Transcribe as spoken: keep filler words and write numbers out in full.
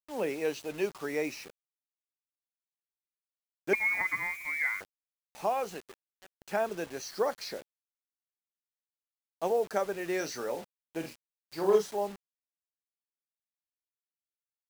Finally is the new creation. This positive time of the destruction of Old Covenant Israel, the Jerusalem